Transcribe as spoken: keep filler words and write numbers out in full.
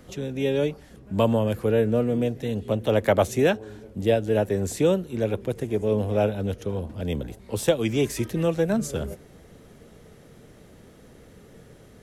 En el día de hoy vamos a mejorar enormemente en cuanto a la capacidad ya de la atención y la respuesta que podemos dar a nuestros animalistas. O sea, hoy día existe una ordenanza.